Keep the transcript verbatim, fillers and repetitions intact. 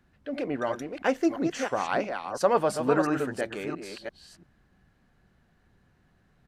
Don't get me wrong, I think we try. Some of us literally for decades